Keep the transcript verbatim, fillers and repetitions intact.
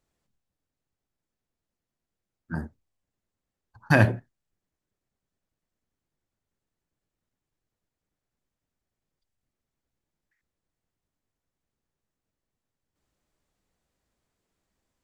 Eh, eh,